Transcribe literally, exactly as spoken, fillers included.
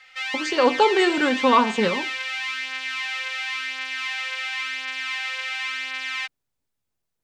혹시 어떤 배우를 좋아하세요?